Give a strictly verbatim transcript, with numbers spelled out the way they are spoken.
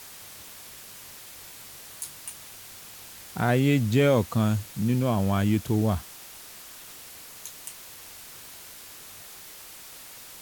Ayé jẹ́ ọ̀kan nínú àwọn ayé tó wà.